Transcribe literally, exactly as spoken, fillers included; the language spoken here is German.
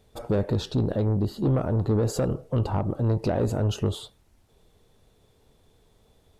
Kraftwerke stehen eigentlich immer an Gewässern und haben einen Gleisanschluss.